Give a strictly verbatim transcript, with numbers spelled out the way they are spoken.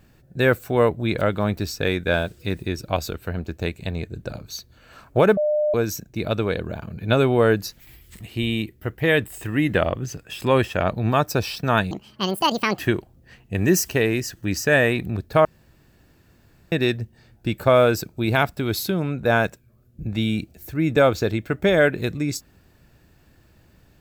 Therefore, we are going to say that it is also for him to take any of the doves. What about was the other way around? In other words, he prepared three doves, shlosha, umatza shnayim, and instead he found two. In this case, we say mutar because we have to assume that the three doves that he prepared, at least